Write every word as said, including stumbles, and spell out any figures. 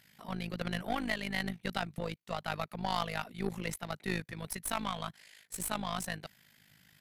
on niinku tämmöinen onnellinen, jotain voittoa tai vaikka maalia juhlistava tyyppi, mutta sitten samalla se sama asento